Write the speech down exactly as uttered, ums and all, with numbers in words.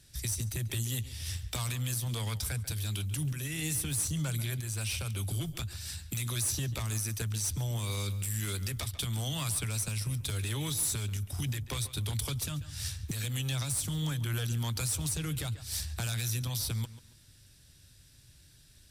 L'électricité payée par les maisons de retraite vient de doubler, et ceci malgré des achats de groupes négociés par les établissements euh, du euh, département. À cela s'ajoutent les hausses du coût des postes d'entretien, des rémunérations et de l'alimentation. C'est le cas à la résidence